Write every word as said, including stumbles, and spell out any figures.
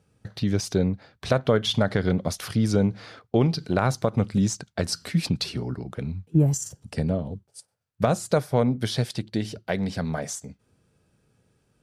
Aktivistin, Plattdeutsch-Schnackerin, Ostfriesin und last but not least als Küchentheologin. Yes. Genau. Was davon beschäftigt dich eigentlich am meisten?